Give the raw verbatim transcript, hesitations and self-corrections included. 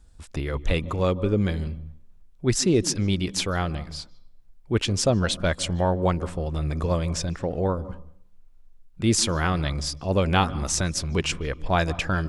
of the opaque globe of the moon, we see its immediate surroundings, which in some respects are more wonderful than the glowing central orb. These surroundings, although not in the sense in which we apply the term